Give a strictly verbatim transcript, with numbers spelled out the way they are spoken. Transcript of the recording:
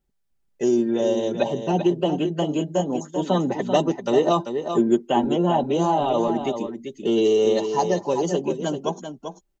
ال- بحبها جدا جدا جدا، وخصوصا بحبها بالطريقه اللي بتعملها بيها والدتي. إيه، حاجه كويسه جدا، تحفه.